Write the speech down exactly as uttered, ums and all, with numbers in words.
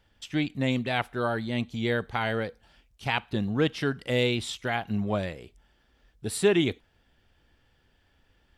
street named after our Yankee air pirate, Captain Richard A. Stratton Way. The city